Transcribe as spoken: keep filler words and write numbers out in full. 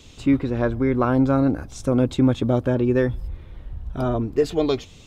too, because it has weird lines on it. I still know too much about that either. Um, this one looks